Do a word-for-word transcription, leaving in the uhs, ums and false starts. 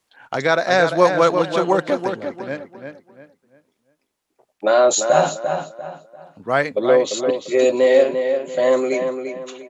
I gotta ask, what what what's your work ethic? Non-stop. Right. Below sleep, good now, family.